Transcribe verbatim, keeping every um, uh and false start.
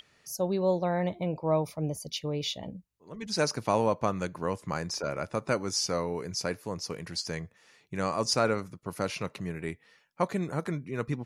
So we will learn and grow from the situation. Let me just ask a follow-up on the growth mindset. I thought that was so insightful and so interesting. You know, outside of the professional community, how can how can you know people